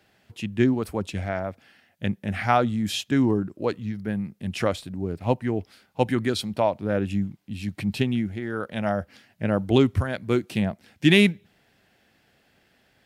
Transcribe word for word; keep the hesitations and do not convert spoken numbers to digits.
What you do with what you have, and, and how you steward what you've been entrusted with. Hope you'll hope you'll give some thought to that as you as you continue here in our in our Blueprint Boot Camp. If you need